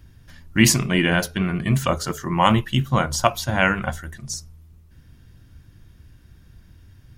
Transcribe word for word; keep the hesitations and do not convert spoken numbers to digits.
Recently there has been an influx of Romani people and Sub-Saharan Africans.